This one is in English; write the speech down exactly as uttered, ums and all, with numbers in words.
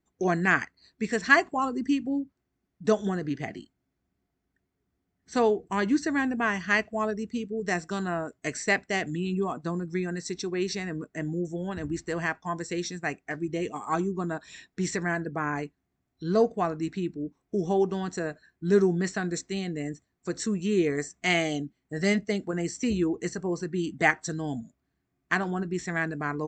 or not, because high quality people don't want to be petty. So are you surrounded by high quality people that's going to accept that me and you don't agree on the situation and, and move on, and we still have conversations like every day? Or are you going to be surrounded by low quality people who hold on to little misunderstandings for two years and then think when they see you, it's supposed to be back to normal? I don't want to be surrounded by low